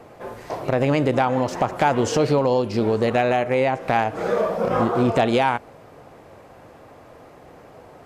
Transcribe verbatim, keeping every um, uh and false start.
Praticamente dà uno spaccato sociologico della realtà italiana.